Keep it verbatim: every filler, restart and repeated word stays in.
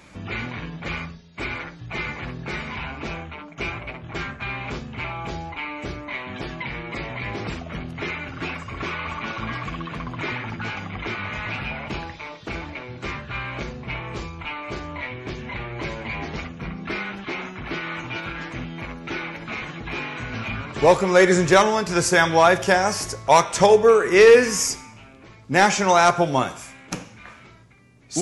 Welcome, ladies and gentlemen, to the Sam Livecast. October is National Apple Month.